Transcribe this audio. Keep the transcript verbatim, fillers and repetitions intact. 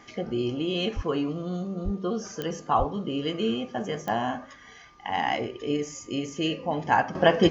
dele foi um dos respaldos dele de fazer essa, uh, esse, esse contato para ter